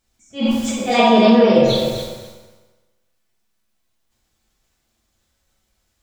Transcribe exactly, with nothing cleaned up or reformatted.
Si te la quieres ver.